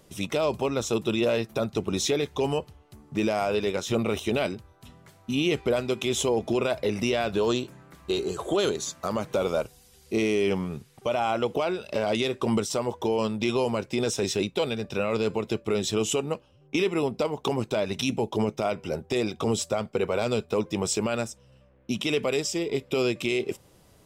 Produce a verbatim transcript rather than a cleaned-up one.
identificado por las autoridades tanto policiales como de la delegación regional, y esperando que eso ocurra el día de hoy, eh, jueves a más tardar. Eh, para lo cual eh, ayer conversamos con Diego Martínez Aizaitón, el entrenador de Deportes Provincial Osorno, y le preguntamos cómo está el equipo, cómo está el plantel, cómo se estaban preparando estas últimas semanas y qué le parece esto de que